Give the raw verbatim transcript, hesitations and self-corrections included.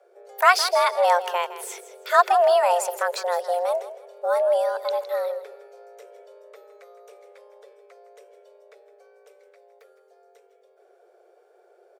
FreshNet Meal Kits, helping me raise a functional human, one meal at a time.